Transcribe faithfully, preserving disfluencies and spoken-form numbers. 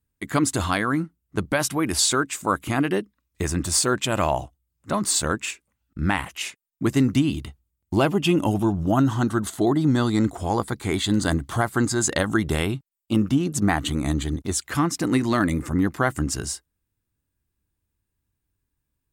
It comes to hiring, the best way to search for a candidate isn't to search at all. Don't search. Match with Indeed. Leveraging over one hundred forty million qualifications and preferences every day, Indeed's matching engine is constantly learning from your preferences.